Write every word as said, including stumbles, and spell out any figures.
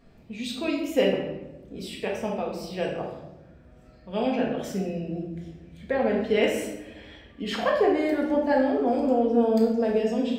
jusqu'au X L. Il est super sympa aussi, j'adore. Vraiment, j'adore. C'est une super belle pièce. Et je crois qu'il y avait le pantalon, non, dans un autre magasin que j'ai